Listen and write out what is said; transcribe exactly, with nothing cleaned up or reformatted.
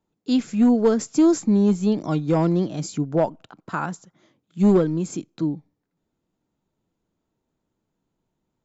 If you were still sneezing or yawning as you walked past, you will miss it too.